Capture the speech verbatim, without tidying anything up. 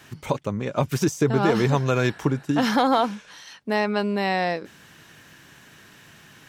Prata mer. Ja, precis. Det är ja. det. Vi hamnar i politik. Nej, men... Eh...